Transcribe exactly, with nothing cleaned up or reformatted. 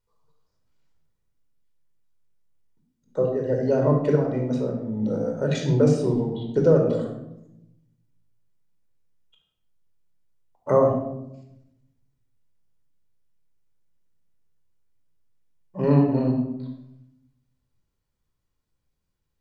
طب يعني يعني هو بيتكلم عن ايه مثلا؟ اكشن بس وكده ولا؟ اه. امم